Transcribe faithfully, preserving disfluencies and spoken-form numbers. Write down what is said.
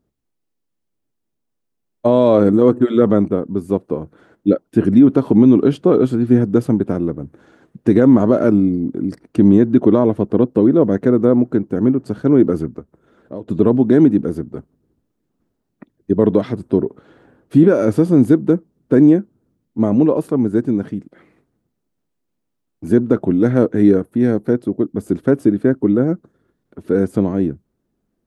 اه اللي هو كيلو اللبن ده بالظبط اه. لا تغليه وتاخد منه القشطه، القشطه دي فيها الدسم بتاع اللبن. تجمع بقى ال- الكميات دي كلها على فترات طويله، وبعد كده ده ممكن تعمله تسخنه يبقى زبده، او تضربه جامد يبقى زبده. دي برضو احد الطرق. في بقى اساسا زبده تانية معموله اصلا من زيت النخيل. زبده كلها هي فيها فاتس وكل، بس الفاتس اللي فيها كلها ف- صناعيه.